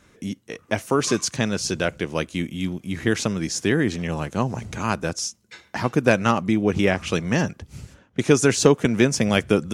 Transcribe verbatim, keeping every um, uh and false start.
at first it's kind of seductive. Like you, you, you hear some of these theories and you're like, oh my God, that's, how could that not be what he actually meant? Because they're so convincing. Like the,